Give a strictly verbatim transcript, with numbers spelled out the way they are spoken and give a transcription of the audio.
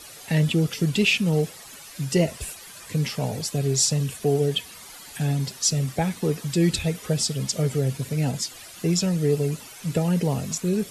and your traditional depth controls, that is send forward and send backward, do take precedence over everything else. These are really guidelines. They're the